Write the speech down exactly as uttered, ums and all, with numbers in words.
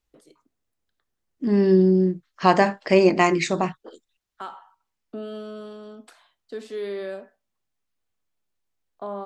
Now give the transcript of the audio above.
嗯，好的，可以，来你说吧。好，嗯，就是